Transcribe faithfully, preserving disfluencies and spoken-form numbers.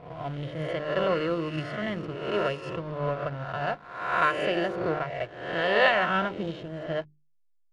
omniscient சென்டர்ல ஒரு instrument சுத்தி ஒயிட் ஸ்டோன் ஒர்க் பண்ணிருக்காங்க. பேக் சைடுல ஸ்க்ரூ பேக் நல்ல அழகான ஃபினிஷிங்.